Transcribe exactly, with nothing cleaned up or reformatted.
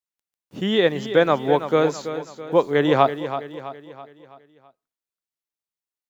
He and his band of workers worked really hard.